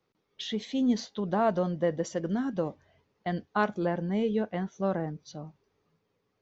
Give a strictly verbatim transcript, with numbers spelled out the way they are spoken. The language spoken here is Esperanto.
Ŝi finis studadon de desegnado en Artlernejo en Florenco.